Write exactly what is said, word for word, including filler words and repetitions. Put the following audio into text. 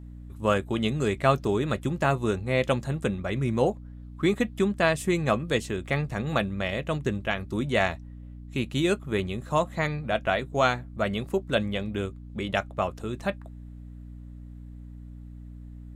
vời của những người cao tuổi mà chúng ta vừa nghe trong Thánh Vịnh bảy mươi mốt, khuyến khích chúng ta suy ngẫm về sự căng thẳng mạnh mẽ trong tình trạng tuổi già, khi ký ức về những khó khăn đã trải qua và những phúc lành nhận được bị đặt vào thử thách.